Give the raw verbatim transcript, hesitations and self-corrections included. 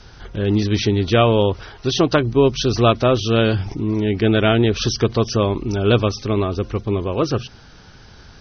nic by się nie działo. Zresztą tak było przez lata, że generalnie wszystko to, co lewa strona zaproponowała, zawsze